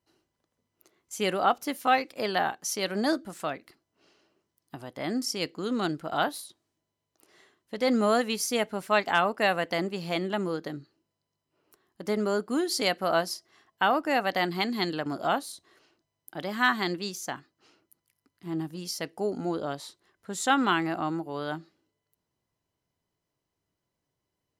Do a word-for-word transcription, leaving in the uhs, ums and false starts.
Ser du op til folk, eller ser du ned på folk? Og hvordan ser Gud mon på os? For den måde, vi ser på folk, afgør, hvordan vi handler mod dem. Og den måde, Gud ser på os, afgør, hvordan han handler mod os. Og det har han vist sig. Han har vist sig god mod os på så mange områder.